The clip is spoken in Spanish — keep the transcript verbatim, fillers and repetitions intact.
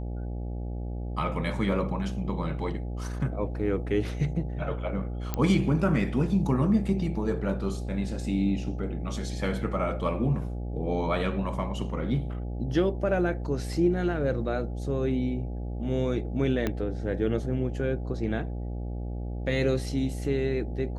Al conejo ya lo pones junto con el pollo. Ok, ok. Claro, claro. Oye, cuéntame, ¿tú allí en Colombia qué tipo de platos tenéis así súper... No sé si sabes preparar tú alguno o hay alguno famoso por allí? Yo para la cocina, la verdad, soy muy, muy lento. O sea, yo no soy mucho de cocinar, pero sí sé de